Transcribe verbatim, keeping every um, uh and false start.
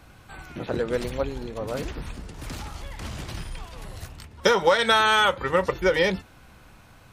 No salió bilingüe el Godoy. ¡Qué buena! Primera partida bien.